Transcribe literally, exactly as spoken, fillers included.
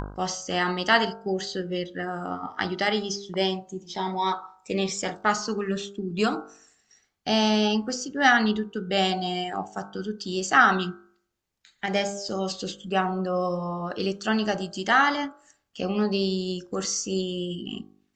fosse a metà del corso per uh, aiutare gli studenti, diciamo, a tenersi al passo con lo studio. E in questi due anni tutto bene, ho fatto tutti gli esami. Adesso sto studiando elettronica digitale, che è uno dei corsi